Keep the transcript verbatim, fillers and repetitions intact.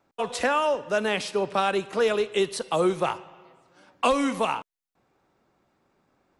I'll tell the National Party clearly it's over. Over.